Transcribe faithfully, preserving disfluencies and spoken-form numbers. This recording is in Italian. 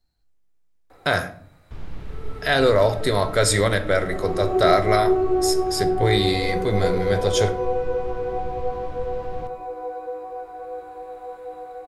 Eh, e allora ottima occasione per ricontattarla, se, se poi, poi mi mi metto a cercare.